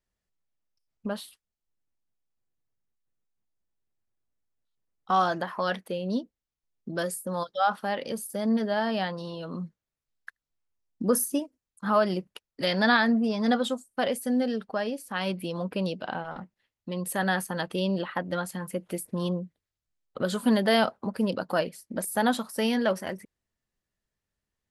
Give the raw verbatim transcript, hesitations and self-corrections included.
بس. اه ده حوار تاني. بس موضوع فرق السن ده يعني، بصي هقولك، لان انا عندي يعني انا بشوف فرق السن الكويس عادي ممكن يبقى من سنة سنتين لحد مثلا ست سنين. بشوف ان ده ممكن يبقى كويس، بس انا شخصيا لو سألت